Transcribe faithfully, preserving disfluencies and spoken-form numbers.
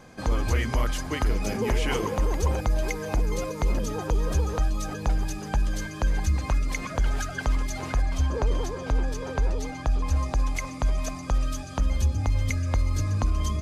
But way much quicker than you should.